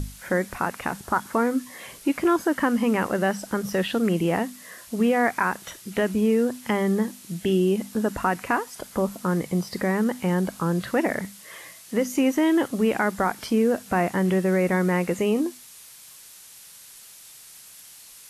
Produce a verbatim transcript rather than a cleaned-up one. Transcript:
preferred podcast platform. You can also come hang out with us on social media. We are at W N B the podcast, both on Instagram and on Twitter. This season, we are brought to you by Under the Radar magazine.